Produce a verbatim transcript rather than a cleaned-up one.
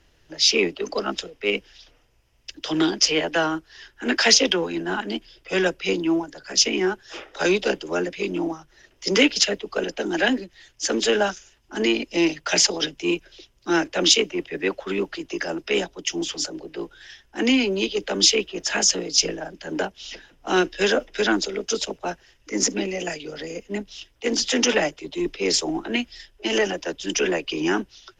시유도 고난도 배 돈아 제야다 하나 카셰도이나 아니 별로 배용하다 카셰야 바위도 두발 배용와 딘데기 차도 걸었다가랑 섬줄라 아니 에 가서거디 아 담시디 베베 쿠리오키티 갈 배하고 중소상고도 아니 이게 담시기 차서에 제일 안단다 아 베란솔로 쫓아봐 딘스멜레라 요래 네 딘스 준줄라이도 배송 아니 멜레라다 준줄라게야